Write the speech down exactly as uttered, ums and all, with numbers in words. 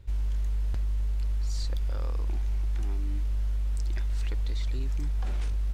So, um, ja, flip this lever.